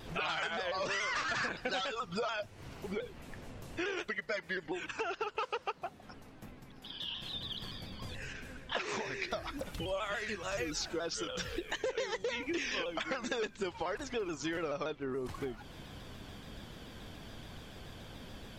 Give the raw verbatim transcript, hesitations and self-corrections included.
Bring it back, beautiful. Oh my god. Why are you like scratch the The part is going to zero to one hundred real quick.